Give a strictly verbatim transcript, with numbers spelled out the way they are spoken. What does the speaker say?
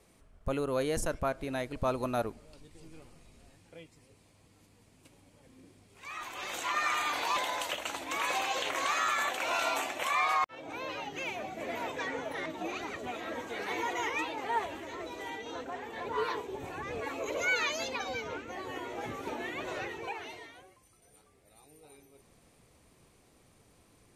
పలువురు వైఎస్ఆర్ పార్టీ నాయకులు పాల్గొన్నారు.